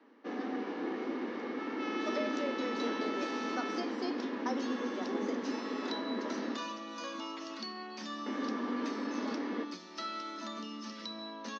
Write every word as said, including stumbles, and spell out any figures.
So wait, wait, wait, wait, wait, wait. Now sit, sit. I will give you jam. Sit.